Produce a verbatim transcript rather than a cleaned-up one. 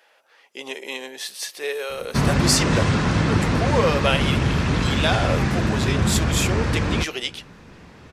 une, une, c'était, euh, c'était impossible. Donc, du coup, euh, bah, il, il a proposé une solution technique juridique.